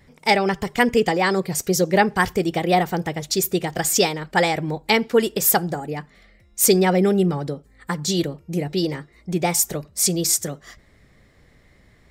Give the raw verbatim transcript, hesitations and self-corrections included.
Era un attaccante italiano che ha speso gran parte di carriera fantacalcistica tra Siena, Palermo, Empoli e Sampdoria. Segnava in ogni modo, a giro, di rapina, di destro, sinistro.